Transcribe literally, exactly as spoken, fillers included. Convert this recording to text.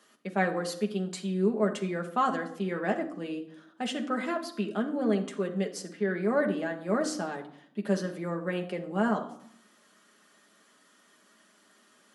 If I were speaking to you or to your father theoretically, I should perhaps be unwilling to admit superiority on your side because of your rank and wealth.